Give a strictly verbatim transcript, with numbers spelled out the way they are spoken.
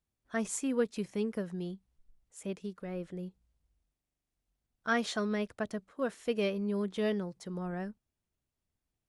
"I see what you think of me," said he gravely. "I shall make but a poor figure in your journal tomorrow."